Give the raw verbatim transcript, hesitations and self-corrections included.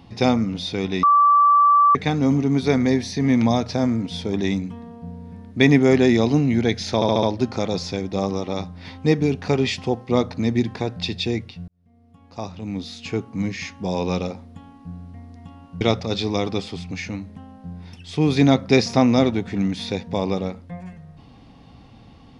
Tem söyleyin. Erken ömrümüze mevsimi matem söyleyin. Beni böyle yalın yürek saldı kara sevdalara. Ne bir karış toprak ne birkaç çiçek. Kahrımız çökmüş bağlara. Birat acılarda susmuşum. Suzinak destanlar dökülmüş sehpalara.